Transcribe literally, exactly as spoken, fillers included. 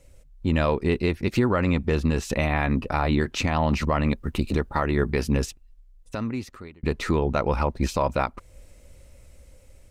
you know, if, if you're running a business and uh, you're challenged running a particular part of your business, somebody's created a tool that will help you solve that.